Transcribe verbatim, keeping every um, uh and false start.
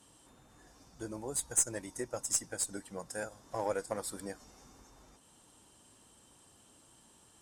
De nombreuses personnalités participent à ce documentaire en relatant leurs souvenirs.